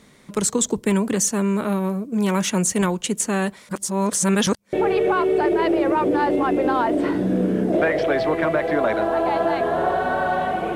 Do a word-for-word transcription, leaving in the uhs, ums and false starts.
Porskou skupinu, kde jsem uh, měla šanci naučit se, co chceme žít. Thanks, Liz. We'll come back to you later. Okay, thanks.